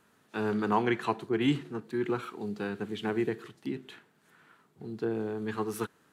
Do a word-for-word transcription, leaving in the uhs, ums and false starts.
Ähm, eine andere Kategorie natürlich und äh, dann wirst du auch wieder rekrutiert. Und äh, man kann das